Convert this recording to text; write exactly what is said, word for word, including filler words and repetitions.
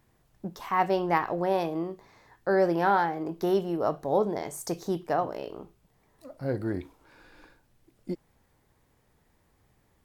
having that win early on gave you a boldness to keep going. I agree.